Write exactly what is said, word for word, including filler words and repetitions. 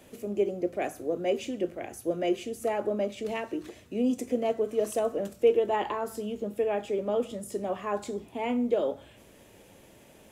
from getting depressed? What makes you depressed? What makes you sad? What makes you happy? You need to connect with yourself and figure that out so you can figure out your emotions to know how to handle